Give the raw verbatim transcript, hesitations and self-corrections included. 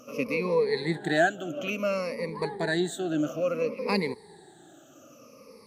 El objetivo es ir creando un clima en Valparaíso de mejor ánimo.